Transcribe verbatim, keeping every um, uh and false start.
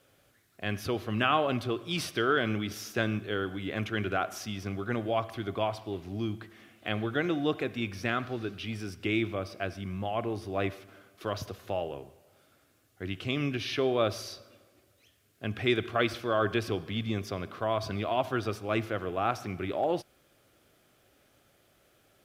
And so from now until Easter, and we send or we enter into that season, we're going to walk through the Gospel of Luke, and we're going to look at the example that Jesus gave us as he models life for us to follow. Right? He came to show us and pay the price for our disobedience on the cross, and he offers us life everlasting, but he also